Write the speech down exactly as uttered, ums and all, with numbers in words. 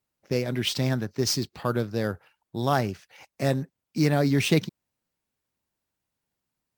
they understand that this is part of their life. And, you know, you're shaking